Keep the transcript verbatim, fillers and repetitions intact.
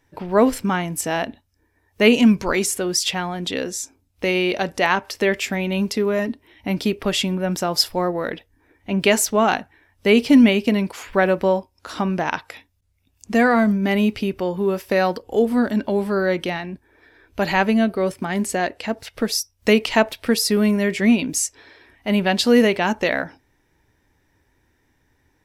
growth mindset, they embrace those challenges. They adapt their training to it and keep pushing themselves forward. And guess what? They can make an incredible comeback. There are many people who have failed over and over again, but having a growth mindset, kept pers- they kept pursuing their dreams, and eventually they got there.